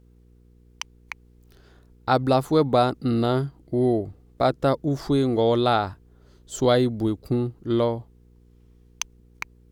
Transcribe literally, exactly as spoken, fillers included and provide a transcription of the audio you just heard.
Ablafue ba nna wo pata ufue ngola swai buekun lo.